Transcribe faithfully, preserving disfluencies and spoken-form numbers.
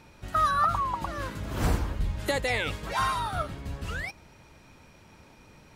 Tete!